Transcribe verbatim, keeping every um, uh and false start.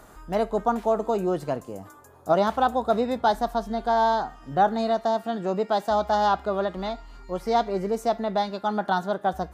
मेरे coupon code को use करके। और यहाँ पर आपको कभी भी पैसा फंसने का डर नहीं रहता है फ्रेंड। जो भी पैसा होता है आपके वॉलेट में उसे आप इजीली से अपने बैंक अकाउंट में ट्रांसफ़र कर सकते